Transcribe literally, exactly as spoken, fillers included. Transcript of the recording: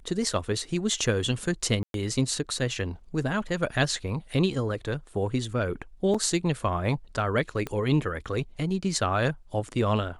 To this office he was chosen for ten years in succession, without ever asking any elector for his vote, or signifying, directly or indirectly, any desire of the honour.